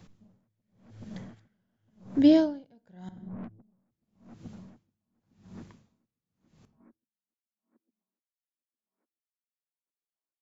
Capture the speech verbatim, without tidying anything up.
Белый экран.